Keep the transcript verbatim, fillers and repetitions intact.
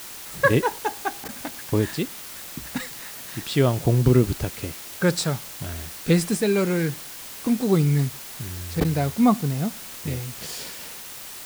네? 뭐였지? 입시왕 공부를 부탁해. 그렇죠. 네. 베스트셀러를 꿈꾸고 있는 음. 저희는 다 꿈만 꾸네요. 네. 네.